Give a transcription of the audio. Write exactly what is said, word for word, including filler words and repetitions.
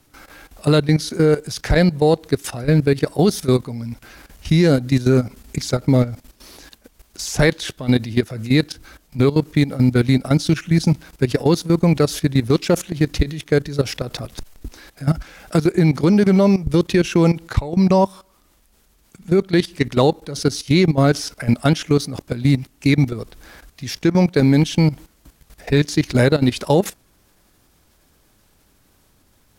Allerdings äh, ist kein Wort gefallen, welche Auswirkungen hier diese, ich sag mal, Zeitspanne, die hier vergeht, Neuruppin an Berlin anzuschließen, welche Auswirkungen das für die wirtschaftliche Tätigkeit dieser Stadt hat. Ja, also im Grunde genommen wird hier schon kaum noch wirklich geglaubt, dass es jemals einen Anschluss nach Berlin geben wird. Die Stimmung der Menschen hält sich leider nicht auf.